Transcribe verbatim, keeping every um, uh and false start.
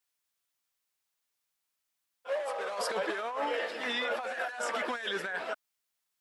Esperar os campeões e fazer festa aqui com eles, né?